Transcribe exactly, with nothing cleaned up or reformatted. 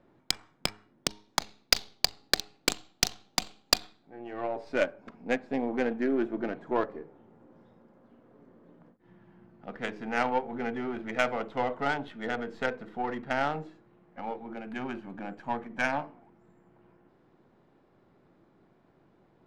And you're all set. Next thing we're going to do is we're going to torque it. Okay, so now what we're going to do is we have our torque wrench. We have it set to forty pounds. And what we're going to do is we're going to torque it down.